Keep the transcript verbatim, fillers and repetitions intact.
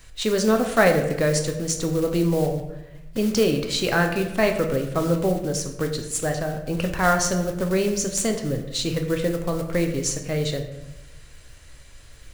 She was not afraid of the ghost of Mister Willoughby Moore. Indeed, she argued favourably from the baldness of Bridget's letter in comparison with the reams of sentiment she had written upon the previous occasion.